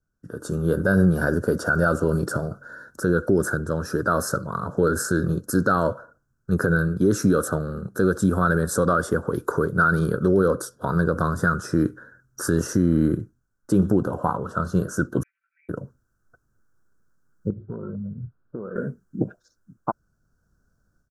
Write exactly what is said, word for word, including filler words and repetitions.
的经验，但是你还是可以强调说你从这个过程中学到什么啊，或者是你知道你可能也许有从这个计划那边收到一些回馈，那你如果有往那个方向去持续进步的话，我相信也是不错的。嗯，对。